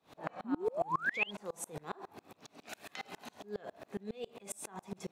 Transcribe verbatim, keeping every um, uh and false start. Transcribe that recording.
a calm, gentle simmer. Look, the meat is starting to